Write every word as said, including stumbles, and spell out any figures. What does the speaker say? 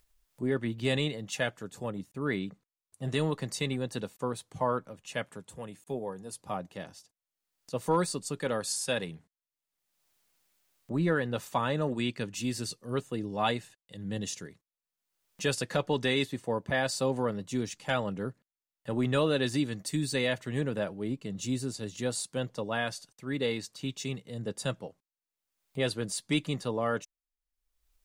We are beginning in chapter twenty-three, and then we'll continue into the first part of chapter twenty-four in this podcast. So first, let's look at our setting. We are in the final week of Jesus' earthly life and ministry. Just a couple days before Passover on the Jewish calendar, and we know that it's even Tuesday afternoon of that week, and Jesus has just spent the last three days teaching in the temple. He has been speaking to large